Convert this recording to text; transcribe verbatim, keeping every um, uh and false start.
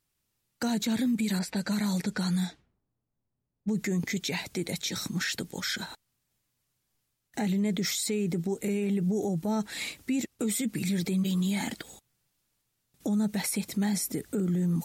Qacarın biraz da qaraldı qanı, bugünkü cəhdi də çıxmışdı boşa. Əlinə düşsəydi bu el, bu oba, bir özü bilirdi neyniyərdi o. Ona bəs etməzdi ölüm,